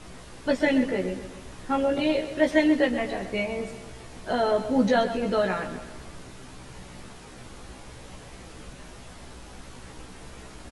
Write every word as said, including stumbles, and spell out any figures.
पसंद करें, हम उन्हें प्रसन्न करना चाहते हैं इस अ, पूजा के दौरान।